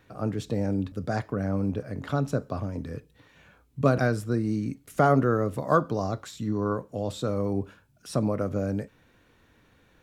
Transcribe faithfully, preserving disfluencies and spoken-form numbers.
understand the background and concept behind it. But as the founder of Art Blocks, you are also somewhat of an